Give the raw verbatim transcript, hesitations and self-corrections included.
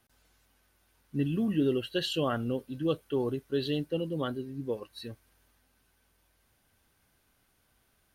Nel luglio dello stesso anno i due attori presentano domanda di divorzio.